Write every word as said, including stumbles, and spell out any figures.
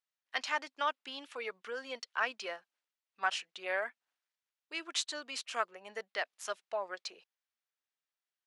And had it not been for your brilliant idea, much dearer, we would still be struggling in the depths of poverty.